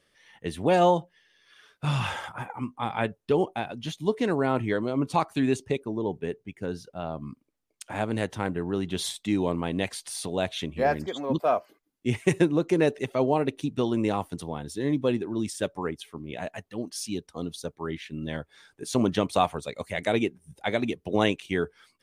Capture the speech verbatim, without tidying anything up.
as well. Oh, I, I, I don't I, just looking around here. I'm, I'm going to talk through this pick a little bit because um, I haven't had time to really just stew on my next selection here. Yeah, it's getting a little look, tough. Yeah, looking at if I wanted to keep building the offensive line, is there anybody that really separates for me? I, I don't see a ton of separation there that someone jumps off or is like, okay, I got to get, I got to get blank here.